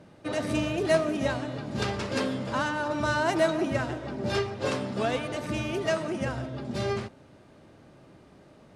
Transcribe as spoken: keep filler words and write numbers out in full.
دخيلة وياك أمانة وياك ويدخيلة وياك